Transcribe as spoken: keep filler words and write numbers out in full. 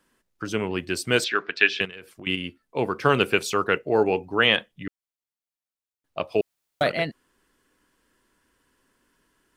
presumably dismiss your petition if we overturn the Fifth Circuit, or will grant your uphold. Right, and